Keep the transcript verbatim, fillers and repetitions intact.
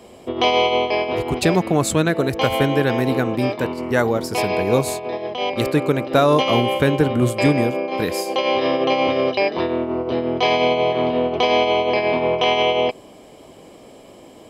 Escuchemos cómo suena con esta Fender American Vintage Jaguar sesenta y dos y estoy conectado a un Fender Blues Junior tres.